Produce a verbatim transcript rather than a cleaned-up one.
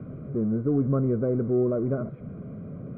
There's always money available, like we don't have to